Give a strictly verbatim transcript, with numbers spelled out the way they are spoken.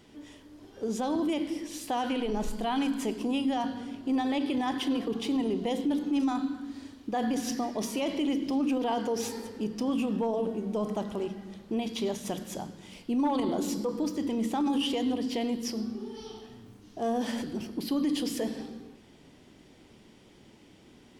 zauvijek stavili na stranice knjiga i na neki način ih učinili besmrtnima, da bismo osjetili tuđu radost i tuđu bol i dotakli nečija srca. I molim vas, dopustite mi samo još jednu rečenicu, uh, usudit ću se.